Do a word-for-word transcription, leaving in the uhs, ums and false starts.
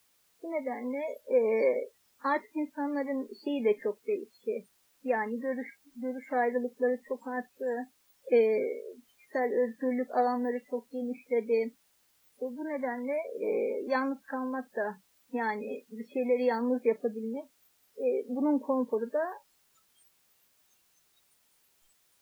Bu nedenle e, artık insanların şeyi de çok değişti. Yani görüş, görüş ayrılıkları çok arttı. E, kişisel özgürlük alanları çok genişledi. E, bu nedenle e, yalnız kalmak da, yani bir şeyleri yalnız yapabilmek, e, bunun konforu da